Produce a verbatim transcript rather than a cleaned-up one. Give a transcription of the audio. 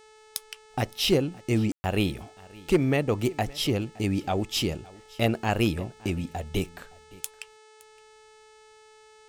Achiel ewi ariyo kimedo gi achiel ewi auchiel en ariyo ewi adek.